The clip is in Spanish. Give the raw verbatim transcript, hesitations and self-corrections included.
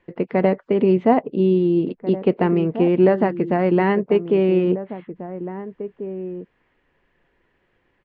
te caracteriza y, y que también que la saques adelante, que